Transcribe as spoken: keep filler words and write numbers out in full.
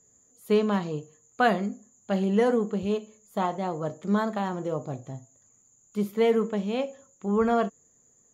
same आहे, पण पहिलं रूप हे साध्या वर्तमान काळामध्ये वापरतात, तिसरे रूप हे पूर्ण